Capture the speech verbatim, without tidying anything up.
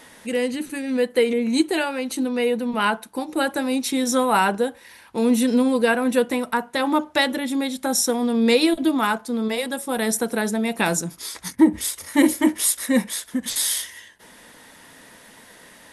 Grande fui me meter literalmente no meio do mato, completamente isolada, onde, num lugar onde eu tenho até uma pedra de meditação no meio do mato, no meio da floresta atrás da minha casa.